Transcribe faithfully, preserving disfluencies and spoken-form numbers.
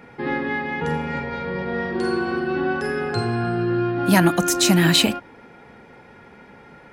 Jan Otčenášek.